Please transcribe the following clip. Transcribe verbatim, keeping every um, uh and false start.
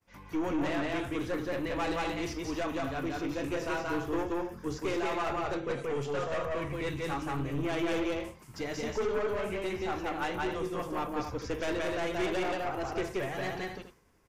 कि वो नया प्रोजेक्ट करने वाले हैं इस पूजा पंजाबी सिंगर के साथ दोस्तों। उसके अलावा अभी तक कोई पोस्टर और कोई डिटेल सामने नहीं आई है। जैसे कोई और डिटेल सामने आएगी दोस्तों हम आपको उससे पहले बताएंगे। अगर आप इसके फैन हैं तो